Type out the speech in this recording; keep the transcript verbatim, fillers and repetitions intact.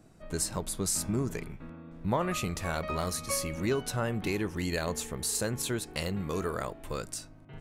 This helps with smoothing. Monitoring tab allows you to see real-time data readouts from sensors and motor output.